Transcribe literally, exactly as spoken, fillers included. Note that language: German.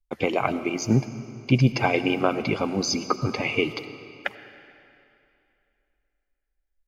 Kapelle anwesend, die die Teilnehmer mit ihrer Musik unterhält.